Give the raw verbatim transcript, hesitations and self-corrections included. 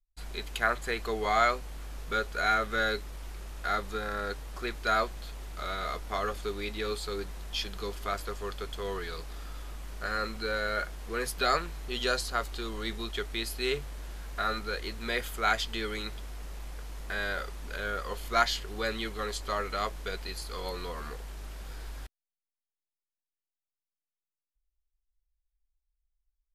it can take a while, but I've uh, I've uh, clipped out uh, a part of the video, so it should go faster for tutorial. And uh, when it's done, you just have to reboot your P C, and uh, it may flash during uh, uh, or flash when you're gonna start it up, but it's all normal.